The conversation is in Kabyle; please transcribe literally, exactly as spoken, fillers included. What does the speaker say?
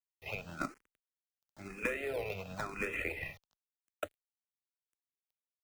Yella yiwen yella ulac-it.